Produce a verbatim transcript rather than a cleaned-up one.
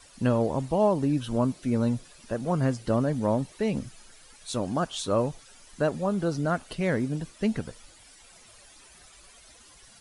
No, a ball leaves one feeling that one has done a wrong thing, so much so that one does not care even to think of it.